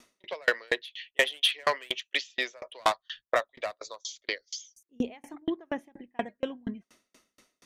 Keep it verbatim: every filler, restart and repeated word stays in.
muito alarmante e a gente realmente precisa atuar para cuidar das nossas crianças. E essa multa vai ser aplicada pelo município?